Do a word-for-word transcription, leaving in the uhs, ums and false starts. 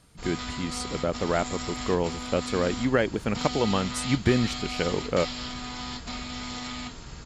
good piece about the wrap-up of Girls, if that's all right. You write, within a couple of months, you binged the show. Uh,